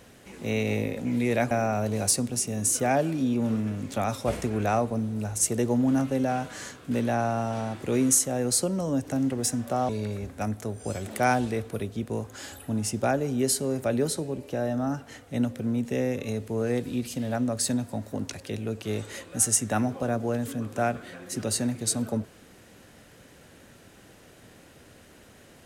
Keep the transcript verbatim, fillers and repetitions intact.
Eh, un liderazgo de la delegación presidencial y un trabajo articulado con las siete comunas de la, de la provincia de Osorno, donde están representados eh, tanto por alcaldes, por equipos municipales, y eso es valioso porque además eh, nos permite eh, poder ir generando acciones conjuntas, que es lo que necesitamos para poder enfrentar situaciones que son complejas.